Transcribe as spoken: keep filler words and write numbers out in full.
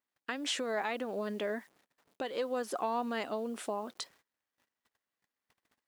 I'm sure I don't wonder, but it was all my own fault.